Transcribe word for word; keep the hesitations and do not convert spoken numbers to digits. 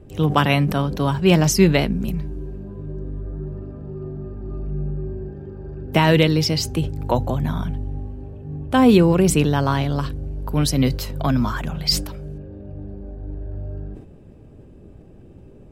Lupa rentoutua vielä syvemmin. Täydellisesti kokonaan. Tai juuri sillä lailla, kun se nyt on mahdollista.